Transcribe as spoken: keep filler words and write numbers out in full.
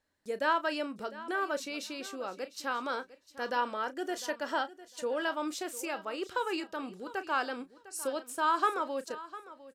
यदा वयं भग्नावशेषेषु अगच्छाम तदा मार्गदर्शकः चोळवंशस्य वैभवयुतं भूतकालं सोत्साहम् अवोचत्।